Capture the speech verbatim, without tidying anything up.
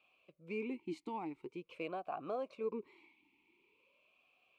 vilde historie for de kvinder, der er med i klubben.